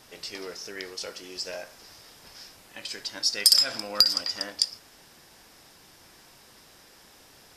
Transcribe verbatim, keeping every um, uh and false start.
day two or three, we'll start to use that extra tent stakes. I have more in my tent.